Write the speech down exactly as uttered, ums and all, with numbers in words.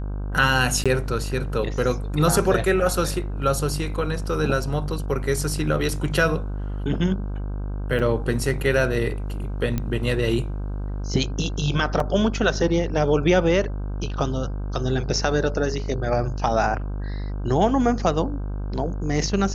Ah, cierto, cierto, pero Es no sé por qué lo clase. asocié, lo asocié con esto de las motos, porque eso sí lo había escuchado, Ujú. pero pensé que era de, que ven- venía de ahí. Sí, y, y me atrapó mucho la serie, la volví a ver y cuando, cuando la empecé a ver otra vez dije, me va a enfadar. No, no me enfadó, no, me es una